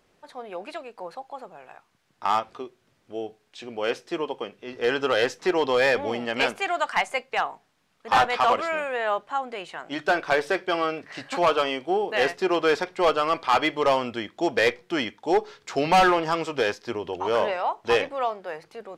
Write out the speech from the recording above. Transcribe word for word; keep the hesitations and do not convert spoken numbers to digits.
저는 여기저기 거 섞어서 발라요. 아, 그 뭐 지금 뭐 에스티로더 거 예를 들어 에스티로더에 음, 뭐 있냐면 에스티로더 갈색병. 그다음에 아, 더블웨어 파운데이션. 일단 갈색병은 기초 화장이고 네. 에스티로더의 색조 화장은 바비 브라운도 있고 맥도 있고 조말론 향수도 에스티로더고요. 아, 그래요? 네. 바비 브라운도 에스티로더.